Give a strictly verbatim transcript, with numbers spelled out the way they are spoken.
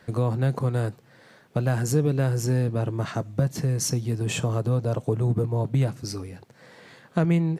نگاه نکند و لحظه به لحظه بر محبت سید الشهدا در قلوب ما بیفزاید. همین